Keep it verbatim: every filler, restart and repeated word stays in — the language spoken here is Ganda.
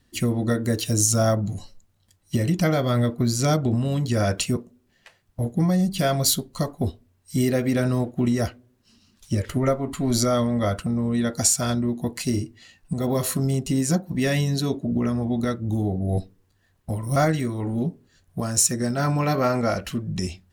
ky'obugagga kya zaabu. Yali talabanga ku zaabu mungi atyo. Okumanya kyamusukkako yeerabira n'okulya. Yatuula butuuzi awo ng'atunuulira kasanduuko ke nga bw'afumiitiriza ku by'ayinza okugula mu bugagga obwo. Olwali olwo Wansega n'amulaba ng'atudde.